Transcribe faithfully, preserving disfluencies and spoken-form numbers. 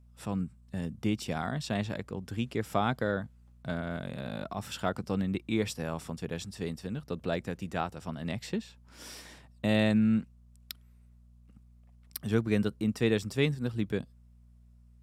van uh, dit jaar zijn ze eigenlijk al drie keer vaker uh, afgeschakeld dan in de eerste helft van tweeduizend tweeëntwintig. Dat blijkt uit die data van Enexis. En het is ook bekend dat in tweeduizend tweeëntwintig liepen